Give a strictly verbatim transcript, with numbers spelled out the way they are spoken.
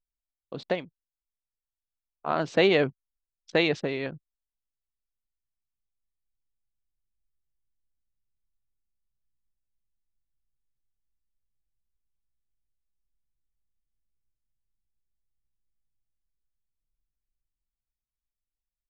उस टाइम। हाँ सही है, सही है, सही है।